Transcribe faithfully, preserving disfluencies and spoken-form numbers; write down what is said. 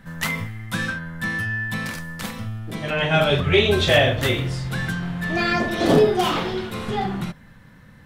Can I have a green chair, please? No green chair.